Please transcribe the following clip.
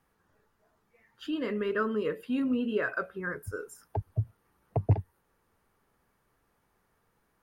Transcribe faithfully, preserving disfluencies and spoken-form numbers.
Keenan made only a few media appearances.